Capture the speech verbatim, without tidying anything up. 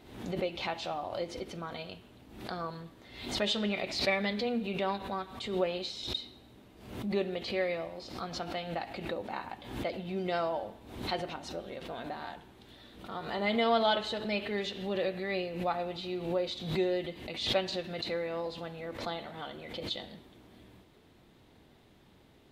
the big catch-all. It's, it's money. Um, especially when you're experimenting, you don't want to waste good materials on something that could go bad, that you know has a possibility of going bad. Um, and I know a lot of soap makers would agree, why would you waste good, expensive materials when you're playing around in your kitchen?